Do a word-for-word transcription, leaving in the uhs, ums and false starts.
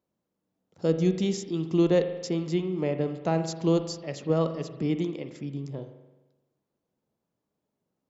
Her duties included changing Madam Tan's clothes as well as bathing and feeding her.